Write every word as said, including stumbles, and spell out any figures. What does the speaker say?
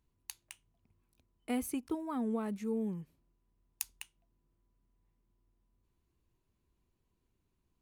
ẹṣin tó wà níwájú oòrùn